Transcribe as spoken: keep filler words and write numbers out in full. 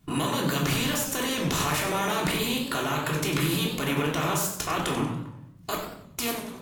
मम गभीरस्तरे भाषमाणाभिः कलाकृतिभिः परिवृतः स्थातुम् अत्यन्तं